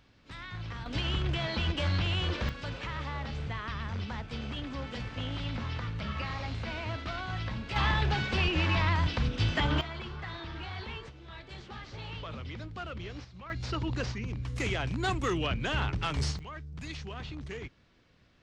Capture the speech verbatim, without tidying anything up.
Aming galing-galing, paghaharap sa matinding hugasin. Tanggalang sebo, tanggal bakterya, tanggaling-tanggaling smart dishwashing. Parami ng parami ang smart sa hugasin. Kaya number one na ang Smart Dishwashing Paste.